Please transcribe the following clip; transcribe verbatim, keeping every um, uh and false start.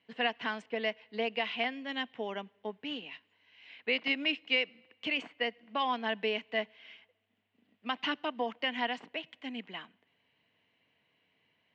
för att han skulle lägga händerna på dem och be. Vet du, mycket kristet barnarbete, man tappar bort den här aspekten ibland.